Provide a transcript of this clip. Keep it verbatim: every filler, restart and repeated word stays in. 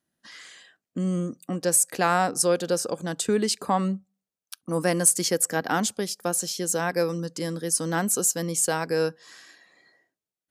Und das klar sollte das auch natürlich kommen. Nur wenn es dich jetzt gerade anspricht, was ich hier sage und mit dir in Resonanz ist, wenn ich sage,